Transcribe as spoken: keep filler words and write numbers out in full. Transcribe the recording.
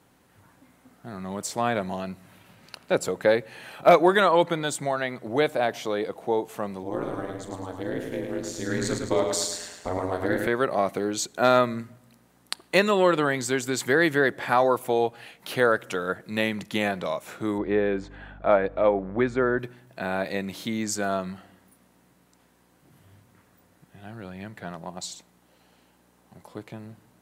I don't know what slide I'm on. That's okay. Uh, we're going to open this morning with actually a quote from The Lord of the Rings, one of my very favorite series of books by one of my very favorite authors. Um, in The Lord of the Rings, there's this very, very powerful character named Gandalf, who is uh, a wizard, uh, and he's... Um, and I really am kind of lost. I'm clicking.